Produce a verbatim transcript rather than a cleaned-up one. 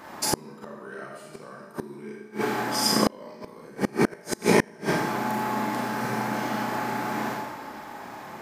Some recovery options are included. So I'm going to go ahead and scan.